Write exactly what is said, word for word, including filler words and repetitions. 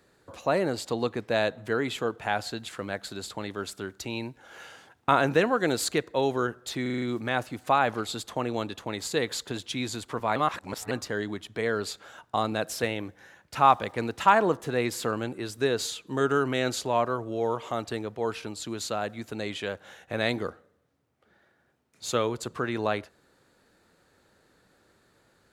Our plan is to look at that very short passage from Exodus twenty, verse thirteen. Uh, and then we're going to skip over to Matthew five, verses twenty-one to twenty-six, because Jesus provides a commentary which bears on that same topic. And the title of today's sermon is this: Murder, Manslaughter, War, Hunting, Abortion, Suicide, Euthanasia, and Anger. So it's a pretty light